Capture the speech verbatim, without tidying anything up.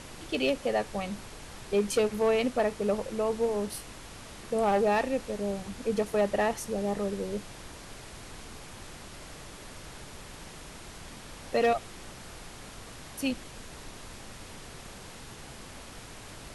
¿Qué querías que da cuenta? Él llevó él para que los lobos los agarre, pero ella fue atrás y agarró el bebé. Pero, sí.